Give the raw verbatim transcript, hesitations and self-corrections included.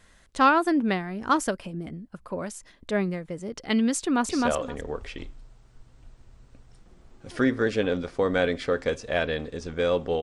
Charles and Mary also came in, of course, during their visit, and Mister Muster Excel in your worksheet. A free version of the formatting shortcuts add-in is available